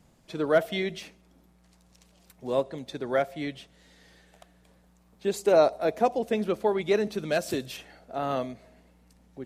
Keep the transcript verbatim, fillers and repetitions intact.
To the Refuge. Welcome to the Refuge. Just a, a couple things before we get into the message, um, which